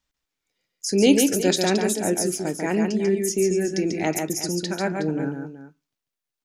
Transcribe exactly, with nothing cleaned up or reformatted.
Zunächst unterstand es als Suffragandiözese dem Erzbistum Tarragona.